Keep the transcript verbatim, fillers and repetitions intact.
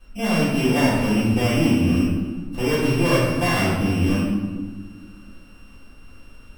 Anche esseri carini, per il five million.